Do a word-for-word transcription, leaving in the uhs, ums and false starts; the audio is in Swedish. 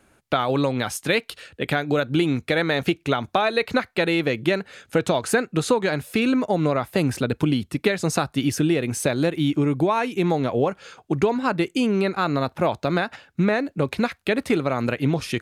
och långa streck. Det kan gå att blinka det med en ficklampa eller knacka det i väggen. För ett tag sedan då såg jag en film om några fängslade politiker som satt i isoleringsceller i Uruguay i många år. Och de hade ingen annan att prata med, men de knackade till varandra i morse